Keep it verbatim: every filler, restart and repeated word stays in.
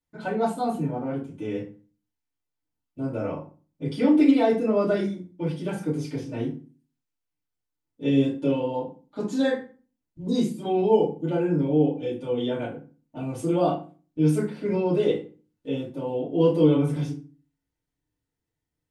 会話スタンスに学ばれてて、なんだろう。基本的に相手の話題を引き出すことしかしない。えーっと、こちらに質問を振られるのを、えーっと、嫌がる。あの、それは予測不能で、えーっと、応答が難しい。